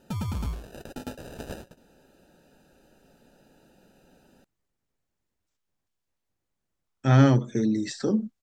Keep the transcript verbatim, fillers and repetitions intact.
Ah, ok, listo.